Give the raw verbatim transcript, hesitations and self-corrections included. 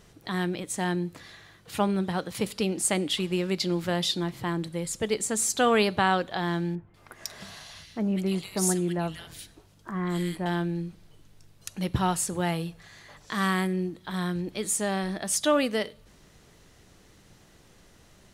Um, it's um, from about the fifteenth century, the original version I found of this. But it's a story about um, when you lose someone you love and um, they pass away. And um, it's a, a story that